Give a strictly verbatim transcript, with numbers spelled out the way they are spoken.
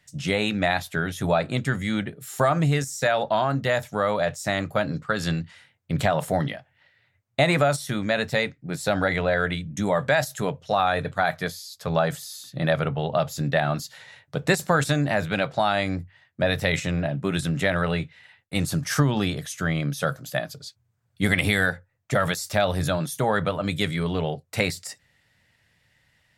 Jay Masters, who I interviewed from his cell on death row at San Quentin Prison in California. Any of us who meditate with some regularity do our best to apply the practice to life's inevitable ups and downs. But this person has been applying meditation and Buddhism generally in some truly extreme circumstances. You're going to hear Jarvis tell his own story, but let me give you a little taste.